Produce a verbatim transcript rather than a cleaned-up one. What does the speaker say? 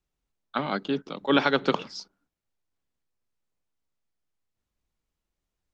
اه اكيد كل حاجه بتخلص.